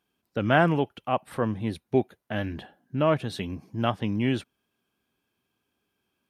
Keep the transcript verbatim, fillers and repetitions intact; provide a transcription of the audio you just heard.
The man looked up from his book and, noticing nothing newsworthy